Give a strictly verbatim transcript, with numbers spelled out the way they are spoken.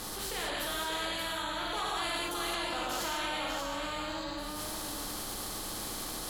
เสียใจอ่ะแล้วต่อไปจะอยู่กับใครอ่ะ